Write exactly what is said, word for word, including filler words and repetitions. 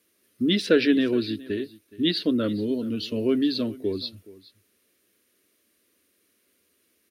Ni sa générosité, ni son amour ne sont remis en cause.